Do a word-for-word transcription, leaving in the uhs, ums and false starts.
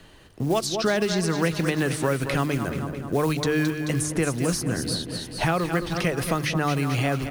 What strategies are recommended for overcoming them? What do we do instead of listeners? How to replicate the functionality we have